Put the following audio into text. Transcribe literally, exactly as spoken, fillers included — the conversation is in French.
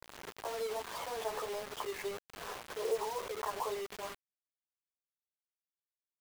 Comme les actions japonaises que j'ai, le héros est un collégien.